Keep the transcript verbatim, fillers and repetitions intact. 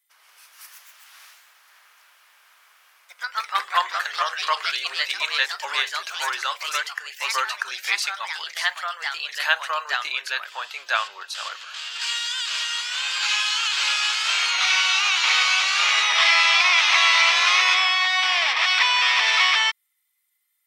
The pump can run properly with the inlet oriented horizontally or vertically facing upwards. It can't run with the inlet pointing downwards, however.